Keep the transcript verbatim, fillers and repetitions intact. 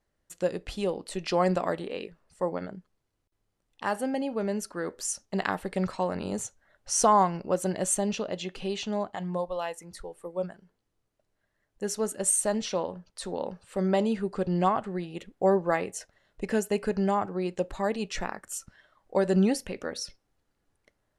the appeal to join the R D A for women. As in many women's groups in African colonies, song was an essential educational and mobilizing tool for women. This was an essential tool for many who could not read or write because they could not read the party tracts or the newspapers.